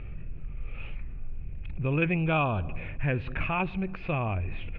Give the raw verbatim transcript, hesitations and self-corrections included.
The living God has cosmic-sized